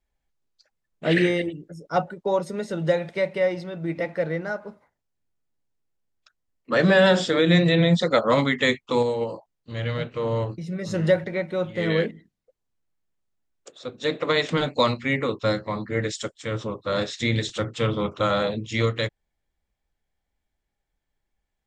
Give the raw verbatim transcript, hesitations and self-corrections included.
अ, ये आपके कोर्स में सब्जेक्ट क्या क्या है, इसमें बीटेक कर रहे हैं ना आप? भाई मैं सिविल इंजीनियरिंग से कर रहा हूँ बीटेक तो मेरे में तो इसमें हम्म, सब्जेक्ट क्या क्या होते हैं ये भाई? सब्जेक्ट भाई इसमें कंक्रीट होता है, कंक्रीट स्ट्रक्चर्स होता है, स्टील स्ट्रक्चर्स होता है, जियो